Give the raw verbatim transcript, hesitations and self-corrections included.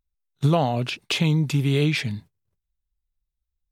large chain deviation.